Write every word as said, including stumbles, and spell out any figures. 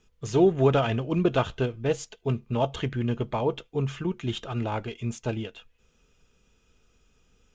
So wurde eine unbedachte West- und Nordtribüne gebaut und Flutlichtanlage installiert.